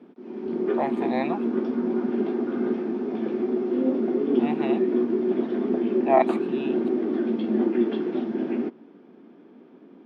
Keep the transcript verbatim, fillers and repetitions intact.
Tá entendendo? Uhum. Eu acho que